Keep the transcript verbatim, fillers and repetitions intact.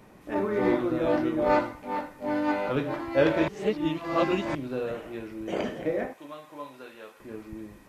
Eh oui, on dirait un jeu. Avec, avec un... Et Rappelez si vous avez appris à jouer. Comment, comment vous aviez appris à jouer?